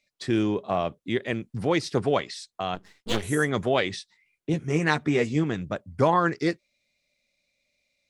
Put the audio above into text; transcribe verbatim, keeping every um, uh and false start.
to uh, and voice to voice. Uh, yes. You're hearing a voice. It may not be a human, but darn it,